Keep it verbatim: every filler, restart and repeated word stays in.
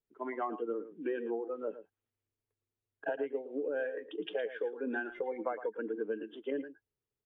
coming onto the main road on the Paddy go uh, Cash Road and then flowing back up into the village again.